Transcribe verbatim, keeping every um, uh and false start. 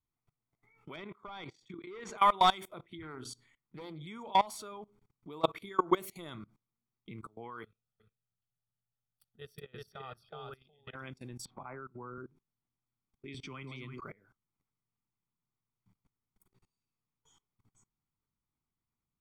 When Christ, who is our life, appears, then you also will appear with him in glory. This is God's holy, inerrant, and inspired word. Please join me in prayer.